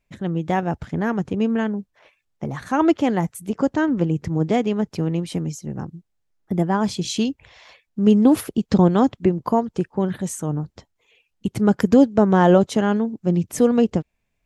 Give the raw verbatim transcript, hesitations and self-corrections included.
איך למידה והבחינה מתאימים לנו, ולאחר מכן להצדיק אותם ולהתמודד עם הטיעונים שמסביבם. הדבר השישי, מינוף יתרונות במקום תיקון חסרונות. התמקדות במעלות שלנו וניצול מיטבי